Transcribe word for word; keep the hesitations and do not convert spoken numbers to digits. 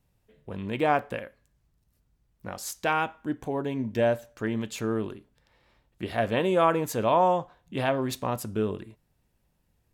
when they got there. Now stop reporting death prematurely. If you have any audience at all, you have a responsibility.